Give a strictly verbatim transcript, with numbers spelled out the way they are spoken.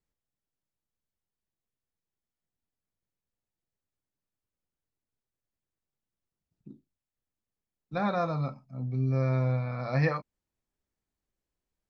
لا لا لا لا بال... هي